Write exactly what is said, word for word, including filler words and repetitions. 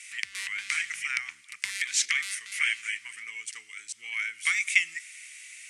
It rise. Bag of flour and a bucket of escaped from family, mother-in-law's, daughters, wives. Baking